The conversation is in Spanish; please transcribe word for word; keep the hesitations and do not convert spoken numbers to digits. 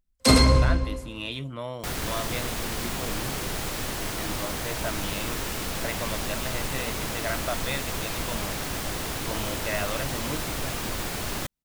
Sin ellos no, no habría ningún tipo de lucha. Entonces también reconocerles ese, ese gran papel que tienen como, como creadores de música.